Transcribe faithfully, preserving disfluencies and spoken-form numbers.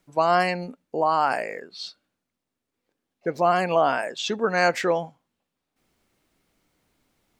divine lies. Divine lies. Supernatural